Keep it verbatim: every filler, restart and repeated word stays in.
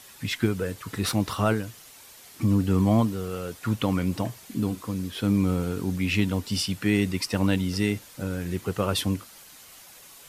puisque bah, toutes les centrales nous demandent euh, tout en même temps. Donc nous sommes euh, obligés d'anticiper et d'externaliser euh, les préparations de